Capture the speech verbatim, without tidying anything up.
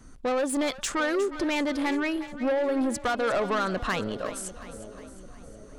Well, isn't it true? Demanded Henry, rolling his brother over on the pine needles.